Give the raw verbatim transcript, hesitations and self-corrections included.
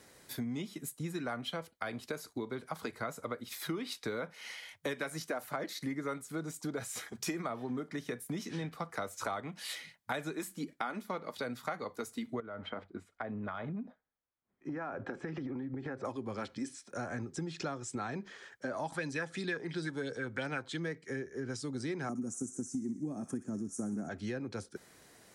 Für mich ist diese Landschaft eigentlich das Urbild Afrikas, aber ich fürchte, dass ich da falsch liege, sonst würdest du das Thema womöglich jetzt nicht in den Podcast tragen. Also ist die Antwort auf deine Frage, ob das die Urlandschaft ist, ein Nein? Ja, tatsächlich. Und mich hat es auch überrascht. Die ist äh, ein ziemlich klares Nein. Äh, auch wenn sehr viele, inklusive äh, Bernhard Grzimek, äh, das so gesehen haben, dass, das, dass sie im Urafrika sozusagen da agieren und das